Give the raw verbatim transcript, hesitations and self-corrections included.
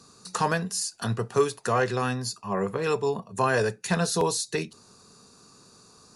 Comments and proposed guidelines are available via the Kennesaw State